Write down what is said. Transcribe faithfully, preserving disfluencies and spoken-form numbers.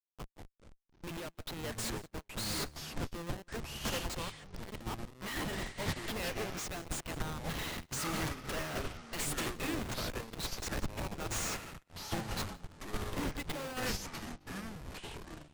Miljöpartiets ungdomsförbund, säger man så? Ja. Och Ungsvenskarna som heter S D U för ungdomsförbundas. Hur förklarar